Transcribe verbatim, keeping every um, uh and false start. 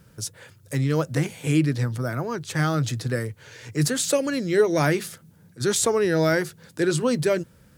And you know what? They hated him for that. And I want to challenge you today. Is there someone in your life, is there someone in your life that has really done